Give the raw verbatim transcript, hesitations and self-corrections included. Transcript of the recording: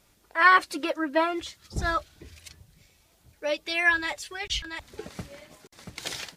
I have to get revenge. So, right there on that switch, on that